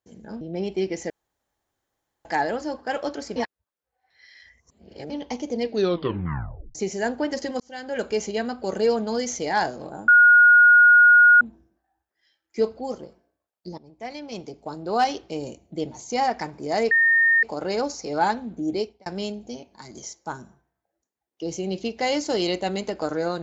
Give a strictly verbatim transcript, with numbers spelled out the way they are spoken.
¿no? Y Meni tiene que ser acá. A ver, vamos a buscar otros imágenes. Hay que tener cuidado también. Si se dan cuenta, estoy mostrando lo que se llama correo no deseado, ¿eh? ¿Qué ocurre? Lamentablemente, cuando hay eh, demasiada cantidad de correos, se van directamente al spam. ¿Qué significa eso? Directamente al correo